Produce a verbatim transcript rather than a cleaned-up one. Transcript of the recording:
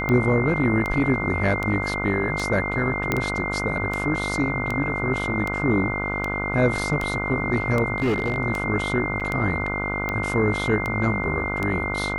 We have already repeatedly had the experience that characteristics that at first seemed universally true have subsequently held good only for a certain kind and for a certain number of dreams.